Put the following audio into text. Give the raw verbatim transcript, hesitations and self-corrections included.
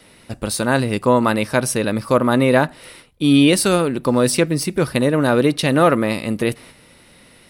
personales de cómo manejarse de la mejor manera. Y eso, como decía al principio, genera una brecha enorme entre